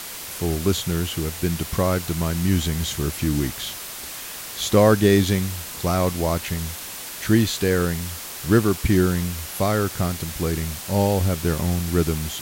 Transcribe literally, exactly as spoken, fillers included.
full of listeners who have been deprived of my musings for a few weeks. Stargazing, cloud watching, tree staring, river peering, fire contemplating, all have their own rhythms